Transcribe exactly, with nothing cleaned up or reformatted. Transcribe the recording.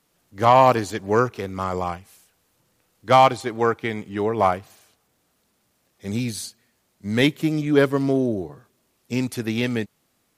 God is at work in my life. God is at work in your life. And He's making you ever more into the image